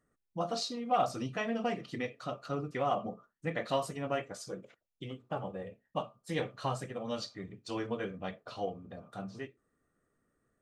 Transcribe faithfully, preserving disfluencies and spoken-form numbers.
私は、そのにかいめのバイク決め、か買うときは、もう、前回川崎のバイクがすごい気に入ったので、まあ、次は川崎と同じく上位モデルのバイク買おうみたいな感じで